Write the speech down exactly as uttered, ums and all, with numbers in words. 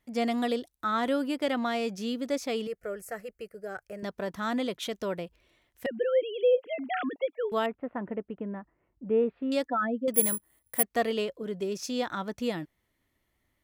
ജനങ്ങളിൽ ആരോഗ്യകരമായ ജീവിതശൈലി പ്രോത്സാഹിപ്പിക്കുക എന്ന പ്രധാന ലക്ഷ്യത്തോടെ ഫെബ്രുവരിയിലെ രണ്ടാമത്തെ ചൊവ്വാഴ്ച സംഘടിപ്പിക്കുന്ന ദേശീയ കായിക ദിനം ഖത്തറിലെ ഒരു ദേശീയ അവധിയാണ്.